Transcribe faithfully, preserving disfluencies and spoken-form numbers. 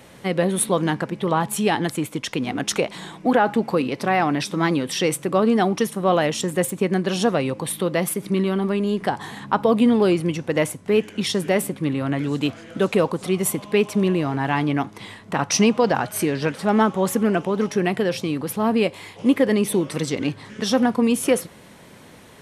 je bezuslovna kapitulacija nacističke Njemačke. U ratu koji je trajao nešto manje od šest godina učestvovala je šezdeset jedna država i oko sto deset miliona vojnika, a poginulo je između pedeset pet i šezdeset miliona ljudi, dok je oko trideset pet miliona ranjeno. Tačni podaci o žrtvama, posebno na području nekadašnje Jugoslavije, nikada nisu utvrđeni. Državna komisija